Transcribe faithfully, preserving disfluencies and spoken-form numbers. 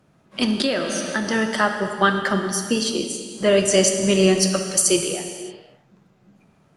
In gills, under a cap of one common species, there exist millions of Basidia.